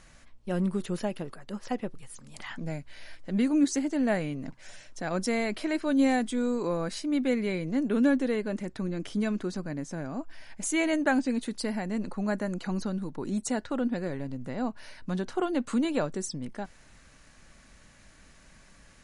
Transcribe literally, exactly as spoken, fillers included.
연구 조사 결과도 살펴보겠습니다. 네, 미국 뉴스 헤드라인. 자, 어제 캘리포니아주 어, 시미밸리에 있는 로널드 레이건 대통령 기념 도서관에서요. 씨엔엔 방송이 주최하는 공화당 경선 후보 이 차 토론회가 열렸는데요. 먼저 토론회 분위기 어땠습니까?